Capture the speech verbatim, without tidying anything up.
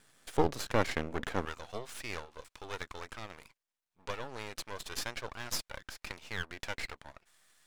Full discussion would cover the whole field of political economy, but only its most essential aspects can here be touched upon.